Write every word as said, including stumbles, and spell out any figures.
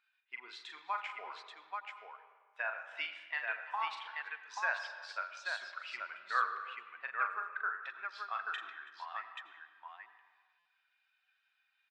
He was too much for him. Too much for him. That a thief and an imposter and possessed such superhuman nerve had never occurred to his untutored mind.